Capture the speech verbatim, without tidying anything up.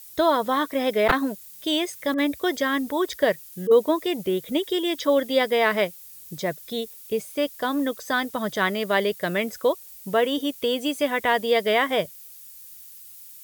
तो अवाक रह गया हूँ कि इस कमेंट को जानबूझकर लोगों के देखने के लिए छोड़ दिया गया है, जबकि इससे कम नुकसान पहुंचाने वाले कमेंट्स को बड़ी ही तेजी से हटा दिया गया है।